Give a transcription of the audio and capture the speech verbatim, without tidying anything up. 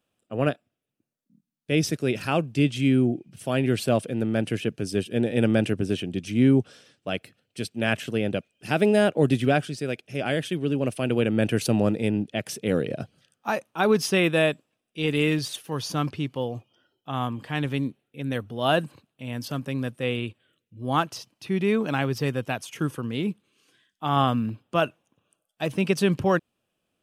I want to basically, how did you find yourself in the mentorship position, in, in a mentor position? Did you like just naturally end up having that? Or did you actually say like, hey, I actually really want to find a way to mentor someone in X area? I, I would say that it is for some people um, kind of in, in their blood and something that they want to do. And I would say that that's true for me. Um, but I think it's important